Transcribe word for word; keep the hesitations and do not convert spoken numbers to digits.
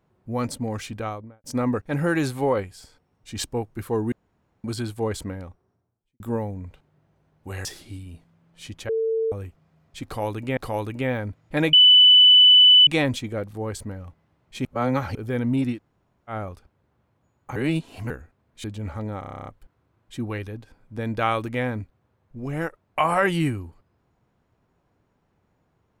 Once more she dialed Matt's number and heard his voice. She spoke before reading it was his voicemail. She groaned. Where's he? She checked Sally. She called again, called again, and again, again she got voicemail. She hung up, then immediately dialed. Are you here? She hung up. She waited, then dialed again. Where are you?